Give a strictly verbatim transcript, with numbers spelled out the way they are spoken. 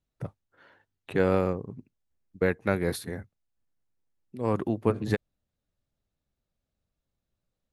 था। क्या बैठना कैसे है, और ऊपर से